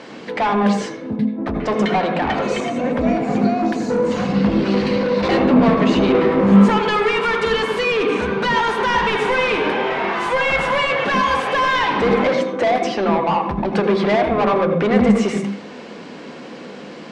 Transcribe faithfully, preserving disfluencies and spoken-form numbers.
Kamers tot de barricades. En de boormachine. From the river to the sea, Palestine be free! Free, free Palestine! Het heeft echt tijd genomen om te begrijpen waarom we binnen dit systeem